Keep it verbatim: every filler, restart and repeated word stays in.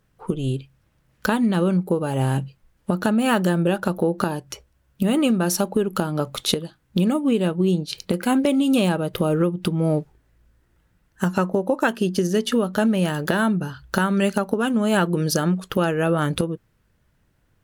kuriire kandi nabo nikwo baraabe. Wakame yagambira akakooko ati nyowe nimbaasa kwirukanga kukira, nyine obwira bwingi, leka mbe ninye yabatwarira obutumwa obu. Akakooko kakiikiriza eki Wakame yagamba, kamureka kuba niwe yagumizamu kutwarira abantu obutumwa.